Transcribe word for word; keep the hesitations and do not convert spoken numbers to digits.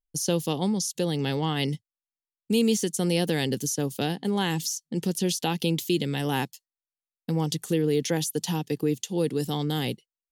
the sofa almost spilling my wine. Mimi sits on the other end of the sofa and laughs and puts her stockinged feet in my lap. I want to clearly address the topic we've toyed with all night.